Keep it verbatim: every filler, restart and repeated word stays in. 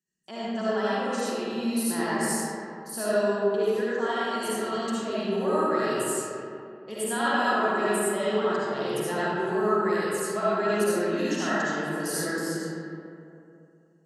And the language that you use matters. So if your client is willing to pay your rates, it's not about what rates they want to pay, it's about your rates. What rates are you charging for the services